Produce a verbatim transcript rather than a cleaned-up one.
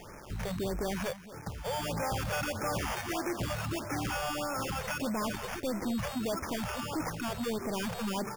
कर दिया गया है। इसके बाद स्टेट बैंक की वेबसाइट पर कुछ काबिल एतराज